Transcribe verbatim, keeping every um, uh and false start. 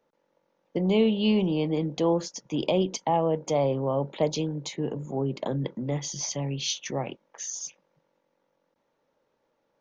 The new union endorsed the eight-hour day while pledging to avoid unnecessary strikes.